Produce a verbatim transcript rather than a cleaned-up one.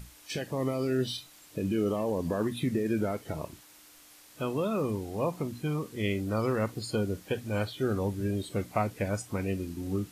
check on others, and do it all on barbecue data dot com. Hello, welcome to another episode of Pitmaster, an Old Virginia Smoke podcast. My name is Luke